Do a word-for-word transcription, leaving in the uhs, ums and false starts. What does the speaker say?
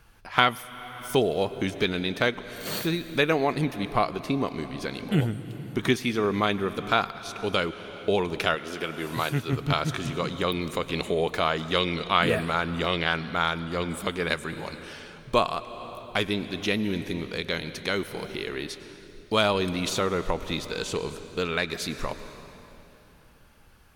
have Thor, who's been an integral... They don't want him to be part of the team-up movies anymore, mm-hmm. because he's a reminder of the past, although all of the characters are going to be reminders of the past, because you've got young fucking Hawkeye, young Iron yeah. Man, young Ant-Man, young fucking everyone. But I think the genuine thing that they're going to go for here is, well, in these solo properties that are sort of the legacy prop,